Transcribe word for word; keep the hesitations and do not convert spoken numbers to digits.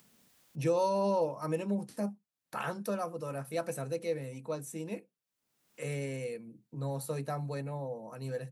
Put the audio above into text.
Yo, a mí no me gusta tanto la fotografía, a pesar de que me dedico al cine, eh, no soy tan bueno a nivel